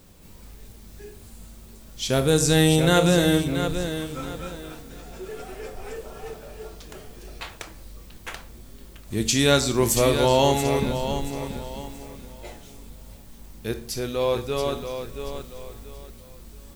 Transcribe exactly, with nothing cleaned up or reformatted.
شب زینب یکی از رفقامون اطلاع داد